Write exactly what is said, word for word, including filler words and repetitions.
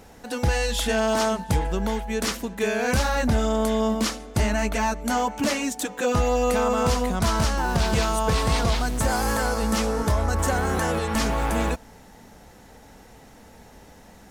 To mention, you're the most beautiful girl I know, and I got no place to go. Come on, come on, yo. Spending all my time loving you, all my time loving you.